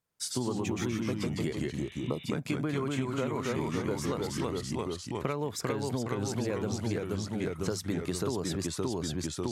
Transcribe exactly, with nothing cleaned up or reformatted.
Словом, чужие ботинки. Ботинки были очень хорошие, югославские. Фролов скользнул взглядом, взглядом, взглядом. Со спинки стула свистула, свистула.